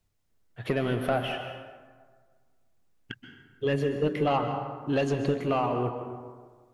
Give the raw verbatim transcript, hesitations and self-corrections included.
كده ما ينفعش. لازم تطلع لازم تطلع